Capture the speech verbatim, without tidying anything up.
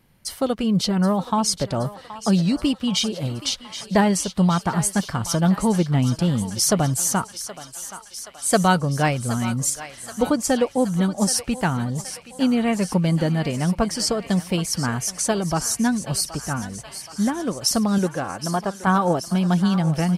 Philippine General Hospital o U P P G H dahil sa tumataas na kaso ng COVID nineteen sa bansa. Sa bagong guidelines, bukod sa loob ng ospital, inirerekomenda na rin ang pagsusuot ng face mask sa labas ng ospital, lalo sa mga lugar na matatao at may mahinang ventilation.